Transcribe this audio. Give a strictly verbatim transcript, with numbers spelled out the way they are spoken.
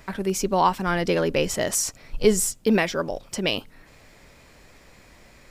with these people often on a daily basis is immeasurable to me.